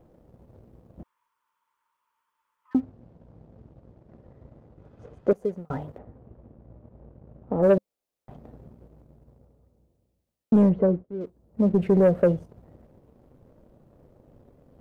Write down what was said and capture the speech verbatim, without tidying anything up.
This is mine. All of it. You're so cute. Look at your little face.